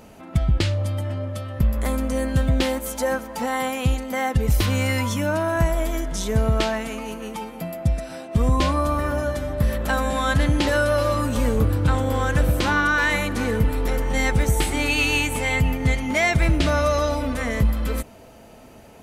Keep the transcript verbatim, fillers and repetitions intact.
And in the midst of pain, let me feel your joy. Ooh, I wanna know you, I wanna find you in every season, in every moment.